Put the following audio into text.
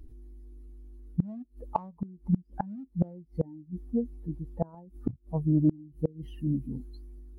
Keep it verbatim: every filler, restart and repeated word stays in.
Most algorithms are not very sensitive to the type of normalization used.